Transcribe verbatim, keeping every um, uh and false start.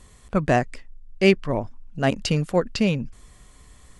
Quebec, April nineteen fourteen.